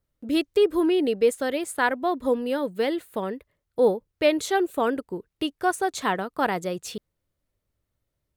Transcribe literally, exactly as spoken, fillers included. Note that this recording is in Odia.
ଭିତ୍ତିଭୂମି ନିବେଶରେ ସାର୍ବଭୌମ୍ୟ ୱେଲ୍ ଫଣ୍ଡ ଓ ପେନ୍‌ସନ୍ ଫଣ୍ଡକୁ ଟିକସ ଛାଡ଼ କରାଯାଇଛି ।